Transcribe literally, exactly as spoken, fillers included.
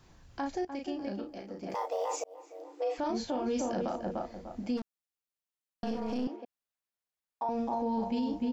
After taking a look at the database, we found stories about, about, about D N A, Ong Koh Bee,